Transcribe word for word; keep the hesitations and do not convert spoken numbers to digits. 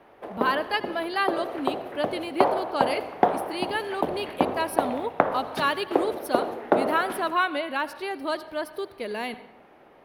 भारतक महिला लोकनिक प्रतिनिधित्व करैत स्त्रीगण लोकनिक एकटा समूह औपचारिक रूपसँ विधानसभामे राष्ट्रीय ध्वज प्रस्तुत कयलनि।